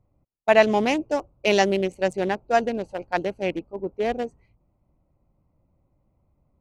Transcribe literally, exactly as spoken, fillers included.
Para el momento, en la administración actual de nuestro alcalde Federico Gutiérrez